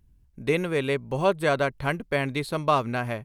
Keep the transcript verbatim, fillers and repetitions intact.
ਦਿਨ ਵੇਲੇ ਬਹੁਤ ਜ਼ਿਆਦਾ ਠੰਢ ਪੈਣ ਦੀ ਸੰਭਾਵਨਾ ਹੈ।